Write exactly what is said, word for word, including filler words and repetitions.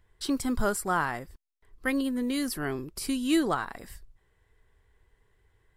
Washington Post Live, bringing the newsroom to you live.